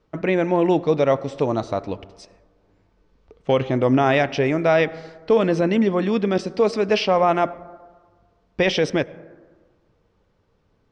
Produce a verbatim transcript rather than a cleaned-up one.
Na primjer, moj Luka udara oko sto na sat loptice. Forehandom najjače i onda je to nezanimljivo ljudima jer se to sve dešava na pet šest metara.